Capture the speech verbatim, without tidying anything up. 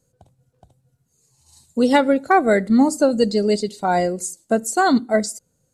We have recovered most of the deleted files, but some are still